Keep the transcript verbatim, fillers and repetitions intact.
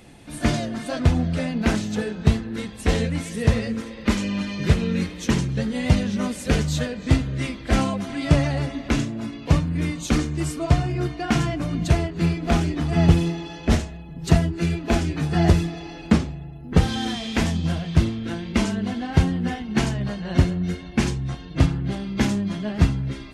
Za ruke nas će biti cijeli svijet, grlit ću te nježno, sve će biti kao prije. Otkrit ću ti svoju tajnu, Jenny, volim te, Jenny, volim te.